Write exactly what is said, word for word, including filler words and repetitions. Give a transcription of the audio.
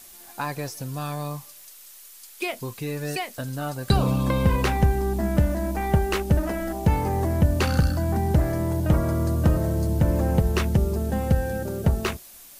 I guess tomorrow Get, we'll give it set, another go. go.